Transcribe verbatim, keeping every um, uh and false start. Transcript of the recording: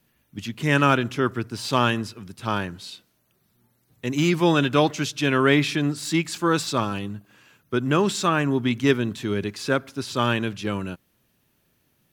but you cannot interpret the signs of the times. An evil and adulterous generation seeks for a sign, but no sign will be given to it except the sign of Jonah.